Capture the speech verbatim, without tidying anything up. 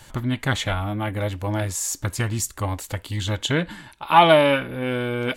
pewnie Kasia nagrać, bo ona jest specjalistką od takich rzeczy, ale, yy,